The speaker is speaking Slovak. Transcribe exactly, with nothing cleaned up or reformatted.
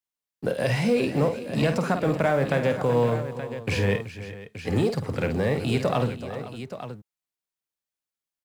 Hej, no ja to chápem práve tak, ako, že, že nie je to potrebné, je to ale... Je to ale